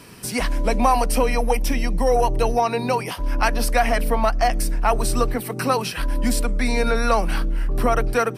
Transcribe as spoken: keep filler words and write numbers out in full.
Yeah, like mama told you, wait till you grow up, don't wanna know ya. I just got head from my ex, I was looking for closure. Used to being alone, product of the